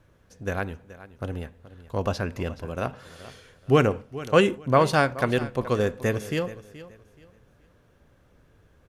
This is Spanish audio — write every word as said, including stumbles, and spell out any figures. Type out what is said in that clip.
del año. Madre mía, cómo pasa el tiempo, ¿verdad? Bueno, hoy vamos a cambiar un poco de tercio.